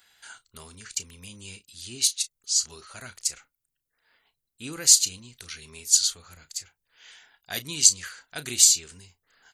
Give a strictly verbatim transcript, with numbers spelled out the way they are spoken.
но у них, тем не менее, есть свой характер. И у растений тоже имеется свой характер. Одни из них агрессивны,